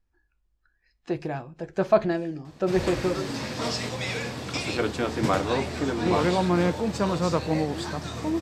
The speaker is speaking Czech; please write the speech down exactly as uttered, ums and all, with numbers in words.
Ty krávo, tak to fakt nevím, no. To bych jako... Jsi radši na ty Marvelovky nebo máš? Marvelovky, samozřejmě, samozřejmě,